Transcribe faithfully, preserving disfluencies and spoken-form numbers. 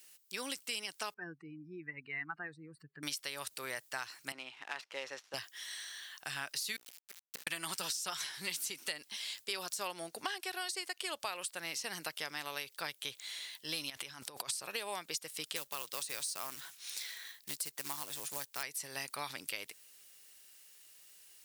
Juhlittiin ja tapeltiin J V G. Mä tajusin just, että mistä johtui, että meni äskeisessä äh, syydenotossa nyt sitten piuhat solmuun. Kun mähän kerroin siitä kilpailusta, niin sen takia meillä oli kaikki linjat ihan tukossa. radiovoima piste fi kilpailut-osiossa on nyt sitten mahdollisuus voittaa itselleen kahvinkeitin.